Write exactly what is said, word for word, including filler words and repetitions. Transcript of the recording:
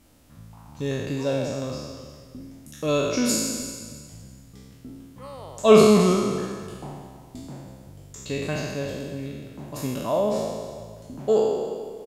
예, 이상해서 어, tschüss. Alles Gute. Okay, kann ich gleich irgendwie auf ihn drauf. Oh.